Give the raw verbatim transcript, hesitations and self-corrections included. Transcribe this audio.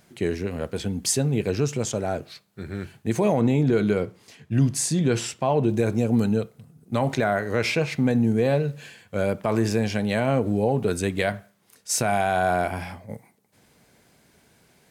que je, on appelle ça une piscine, il reste juste le solage. Mm-hmm. Des fois, on est le, le, l'outil, le support de dernière minute. Donc, la recherche manuelle euh, par les ingénieurs ou autres, de dire, gars, ça...